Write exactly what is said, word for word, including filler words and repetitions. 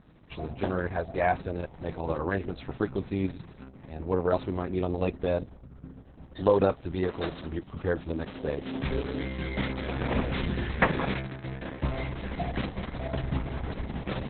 So the generator has gas in it, make all the arrangements for frequencies and whatever else we might need on the lake bed, load up the vehicles and be prepared for the next stage.